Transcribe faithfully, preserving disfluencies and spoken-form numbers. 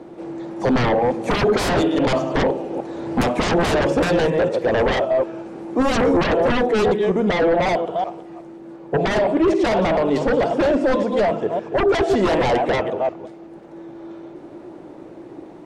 その教会に行きますと、まあ、教会の青年たちからは、夫婦は教会に来るなよなとか、お前クリスチャンなのにそんな戦争好きなんておかしいやないかとか、